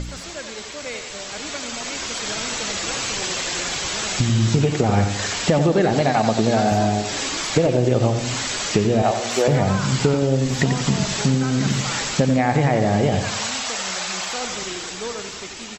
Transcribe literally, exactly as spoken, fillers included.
Stasera, direttore, arrivano i momenti sicuramente complessi della stagione. Không biết rồi. Thế ông có biết là cái nào mà kiểu là biết là cái điều không? Kiểu như là ông giới hạn cứ dân Nga thế hay là ấy à?